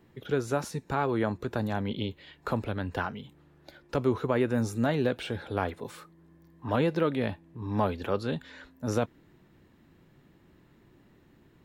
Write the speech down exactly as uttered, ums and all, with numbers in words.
które zasypały ją pytaniami i komplementami. To był chyba jeden z najlepszych live'ów. Moje drogie, moi drodzy, za